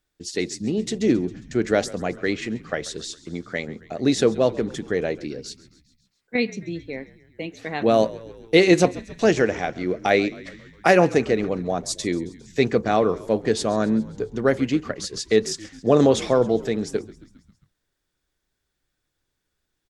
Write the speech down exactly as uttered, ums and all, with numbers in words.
States need to do to address the migration crisis in Ukraine. Uh, Lisa, welcome to Great Ideas. Great to be here. Thanks for having well, me. Well, it's a pleasure to have you. I I don't think anyone wants to think about or focus on the, the refugee crisis. It's one of the most horrible things that